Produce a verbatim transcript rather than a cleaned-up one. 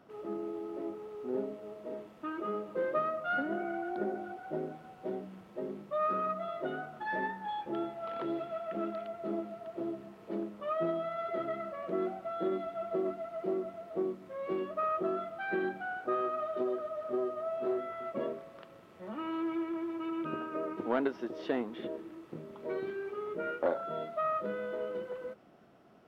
When does it change?